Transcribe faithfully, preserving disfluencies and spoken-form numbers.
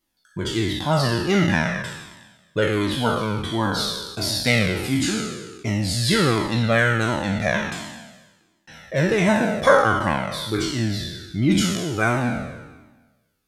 which is positive impact, but it was working towards a sustainable future and zero environmental impact. And they have a partner promise, which is mutual value.